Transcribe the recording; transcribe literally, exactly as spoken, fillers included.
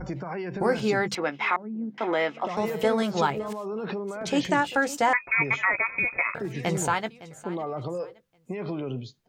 We're here to empower you to live a fulfilling life. Take that first step and sign up. And sign up.